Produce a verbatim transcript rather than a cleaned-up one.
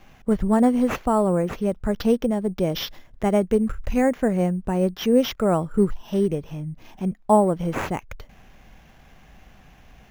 With one of his followers he had partaken of a dish that had been prepared for him by a Jewish girl who hated him and all of his sect.